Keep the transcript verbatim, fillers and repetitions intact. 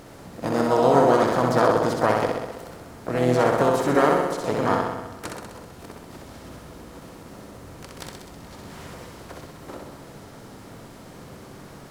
And then the lower one that comes out with this bracket. We're going to use our Phillips screwdriver to take them out.